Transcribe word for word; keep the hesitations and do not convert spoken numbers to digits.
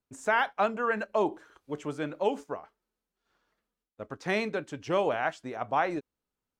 sat under an oak, which was in Ophrah, that pertained unto Joash the Abiezrite